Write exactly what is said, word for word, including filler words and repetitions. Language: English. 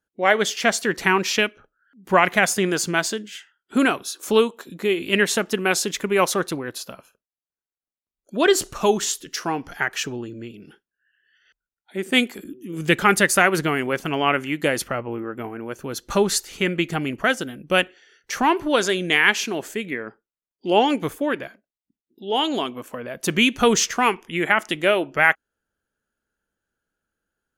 Why was Chester Township broadcasting this message? Who knows? Fluke, intercepted message, could be all sorts of weird stuff. What does post-Trump actually mean? I think the context I was going with, and a lot of you guys probably were going with, was post him becoming president. But Trump was a national figure long before that. Long, long before that. To be post-Trump, you have to go back